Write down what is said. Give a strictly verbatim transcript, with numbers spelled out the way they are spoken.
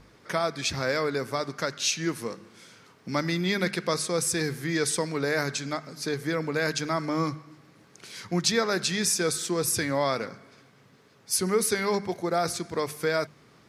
de Israel é levado cativa. Uma menina que passou a servir a sua mulher, de, servir a mulher de Naamã. Um dia ela disse à sua senhora: se o meu senhor procurasse o profeta,